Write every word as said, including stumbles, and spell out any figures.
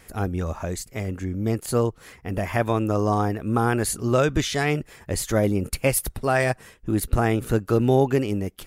I'm your host, Andrew Menczel, and I have on the line Marnus Labuschagne, Australian Test player who is playing for Glamorgan in the